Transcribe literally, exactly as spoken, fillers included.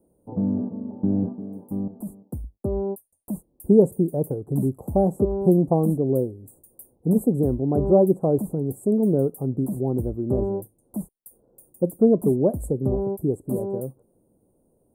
P S P echo can do classic ping-pong delays. In this example, my dry guitar is playing a single note on beat one of every measure. Let's bring up the wet signal of P S P echo